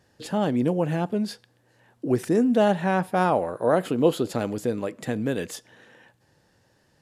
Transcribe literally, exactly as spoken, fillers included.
time, you know what happens? Within that half hour, or actually most of the time within like ten minutes,